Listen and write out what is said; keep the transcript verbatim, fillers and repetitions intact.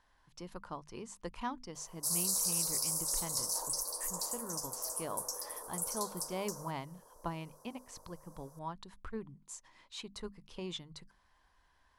difficulties, the Countess had maintained her independence with considerable skill until the day when, by an inexplicable want of prudence, she took occasion to